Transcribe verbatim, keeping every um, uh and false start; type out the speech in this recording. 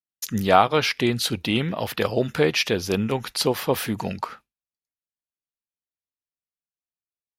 Die nächsten Jahre stehen zudem auf der Homepage der Sendung zur Verfügung.